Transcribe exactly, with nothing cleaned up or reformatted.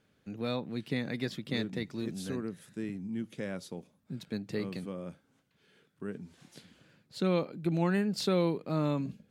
Well, we can't. I guess we can't it, take Luton. It's then. Sort of the Newcastle. It's been taken. Of uh, Britain. So, good morning. So, um,